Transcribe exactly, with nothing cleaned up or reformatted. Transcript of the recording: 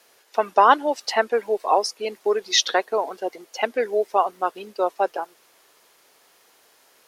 Vom Bahnhof Tempelhof ausgehend wurde die Strecke unter dem Tempelhofer und Mariendorfer Damm